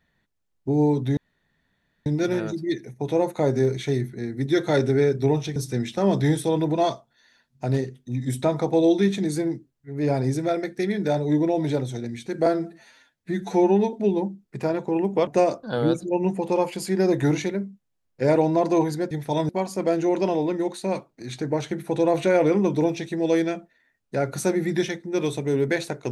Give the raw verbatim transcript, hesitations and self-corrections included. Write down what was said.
Bu düğünden önce Evet. bir fotoğraf kaydı, şey, e, video kaydı ve drone çekim istemişti ama düğün salonu buna hani üstten kapalı olduğu için izin yani izin vermek demeyeyim de yani uygun olmayacağını söylemişti. Ben bir koruluk buldum. Bir tane koruluk var. Hatta düğün Evet. salonunun fotoğrafçısıyla da görüşelim. Eğer onlarda o hizmet falan varsa bence oradan alalım. Yoksa işte başka bir fotoğrafçı ayarlayalım da drone çekim olayını ya kısa bir video şeklinde de olsa böyle beş dakika